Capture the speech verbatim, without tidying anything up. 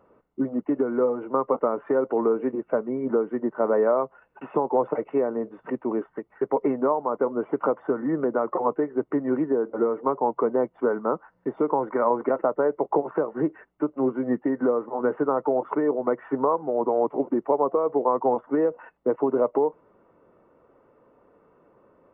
unités de logement potentiel pour loger des familles, loger des travailleurs qui sont consacrés à l'industrie touristique. C'est pas énorme en termes de chiffres absolus, mais dans le contexte de pénurie de, de logements qu'on connaît actuellement, c'est sûr qu'on se, on se gratte la tête pour conserver toutes nos unités de logement. On essaie d'en construire au maximum, on, on trouve des promoteurs pour en construire, mais il ne faudra pas